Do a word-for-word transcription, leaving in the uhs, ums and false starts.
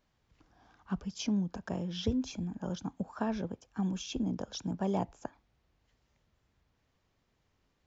А почему такая женщина должна ухаживать, а мужчины должны валяться?